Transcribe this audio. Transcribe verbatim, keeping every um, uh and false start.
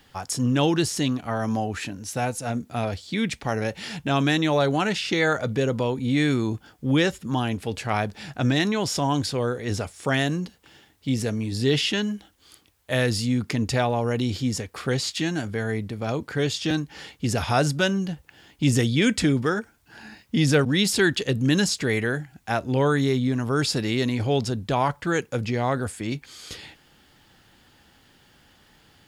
thoughts, noticing our emotions. That's a, a huge part of it. Now, Emmanuel, I want to share a bit about you with Mindful Tribe. Emmanuel Songsour is a friend. He's a musician. As you can tell already, he's a Christian, a very devout Christian. He's a husband. He's a YouTuber. He's a research administrator at Laurier University, and he holds a doctorate of geography.